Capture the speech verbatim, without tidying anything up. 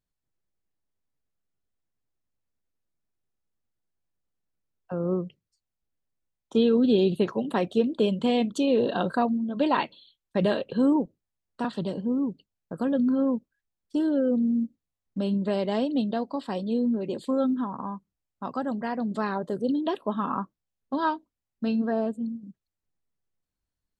Ừ, chiêu gì thì cũng phải kiếm tiền thêm chứ, ở không với lại phải đợi hưu, tao phải đợi hưu, phải có lương hưu chứ. Mình về đấy mình đâu có phải như người địa phương, họ họ có đồng ra đồng vào từ cái miếng đất của họ, đúng không? Mình về thì...